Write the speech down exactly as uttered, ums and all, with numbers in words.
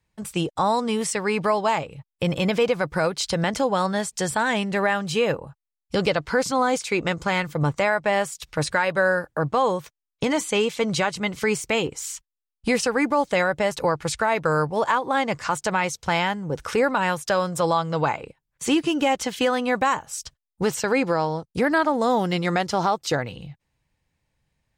It's the all-new Cerebral Way, an innovative approach to mental wellness designed around you. You'll get a personalized treatment plan from a therapist, prescriber, or both in a safe and judgment-free space. Your Cerebral therapist or prescriber will outline a customized plan with clear milestones along the way, so you can get to feeling your best. With Cerebral, you're not alone in your mental health journey.